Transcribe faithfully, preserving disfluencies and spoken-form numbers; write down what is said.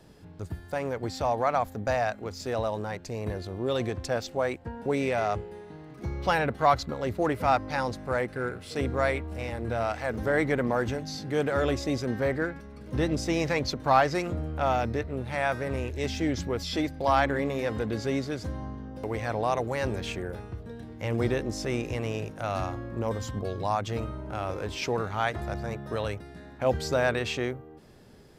The thing that we saw right off the bat with C L L nineteen is a really good test weight. We uh, planted approximately forty-five pounds per acre seed rate and uh, had very good emergence, good early season vigor. Didn't see anything surprising, uh, didn't have any issues with sheath blight or any of the diseases. We had a lot of wind this year, and we didn't see any uh, noticeable lodging. Uh, its shorter height, I think, really helps that issue.